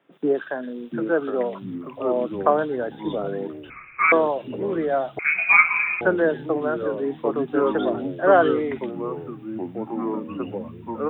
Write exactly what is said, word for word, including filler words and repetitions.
တရားခံတွေဆက်ပြီးတော့ဆောင်းရနေတာရှိပါတယ်တော့အခုတွေကဆက်လက်စုံစမ်းစစ်ဆေးဖော်ထုတ်ချက်ဖြစ်ပါတယ်အဲ့ဒါလေးစုံစမ်းစစ်ဆေးဖော်ထုတ်ချက်ဖြစ်ပါတယ်